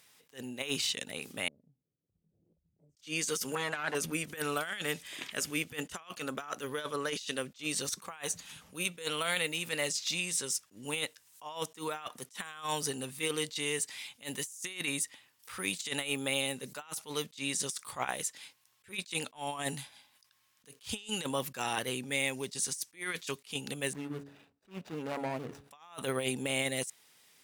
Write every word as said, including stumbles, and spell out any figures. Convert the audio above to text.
the nation. Amen. Jesus went out, as we've been learning, as we've been talking about the revelation of Jesus Christ. We've been learning even as Jesus went all throughout the towns and the villages and the cities, preaching, amen, the gospel of Jesus Christ, preaching on the kingdom of God, amen, which is a spiritual kingdom, as he was teaching them on his Father, amen, as